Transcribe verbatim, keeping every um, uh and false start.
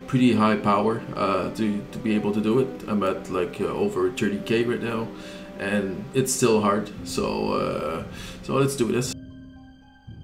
pretty high power uh, to, to be able to do it. I'm at like uh, over thirty K right now, and it's still hard. So, uh, so let's do this.